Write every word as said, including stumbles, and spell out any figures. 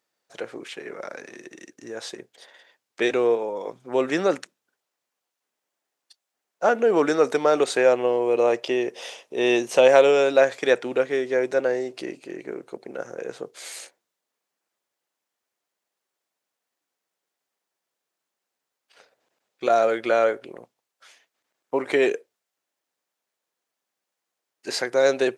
refugio y, va, y, y así. Pero volviendo al Ah, no, y volviendo al tema del océano, ¿verdad? Que, eh, ¿sabes algo de las criaturas que, que habitan ahí? ¿Qué, qué, qué- qué opinas de eso? Claro, claro, claro. Porque, exactamente,